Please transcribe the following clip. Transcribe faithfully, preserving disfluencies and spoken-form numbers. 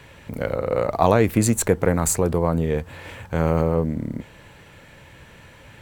ale aj fyzické prenasledovanie.